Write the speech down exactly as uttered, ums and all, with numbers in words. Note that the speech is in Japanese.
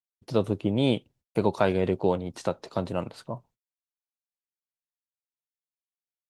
ってた時に、結構海外旅行に行ってたって感じなんですか？